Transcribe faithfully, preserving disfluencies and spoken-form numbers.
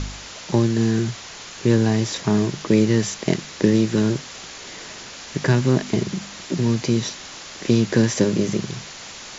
honor realized far greater that believer recover and motive vehicle servicing.